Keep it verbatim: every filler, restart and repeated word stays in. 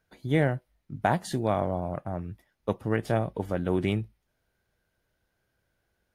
Here, back to our um, operator overloading.